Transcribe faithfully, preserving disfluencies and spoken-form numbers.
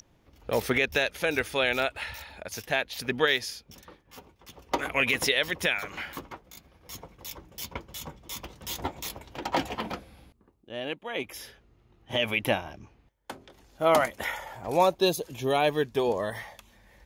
Don't forget that fender flare nut. That's attached to the brace. That one gets you every time. And it breaks every time. All right, I want this driver door